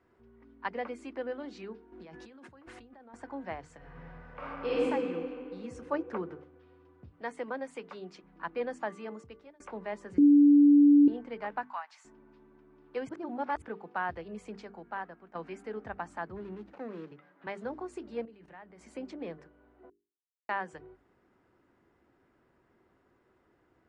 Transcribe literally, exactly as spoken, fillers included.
Agradeci pelo elogio, e aquilo foi o fim da nossa conversa. Ele saiu, e isso foi tudo. Na semana seguinte, apenas fazíamos pequenas conversas e entregar pacotes. Eu estava uma vez preocupada e me sentia culpada por talvez ter ultrapassado um limite com ele, mas não conseguia me livrar desse sentimento. Casa.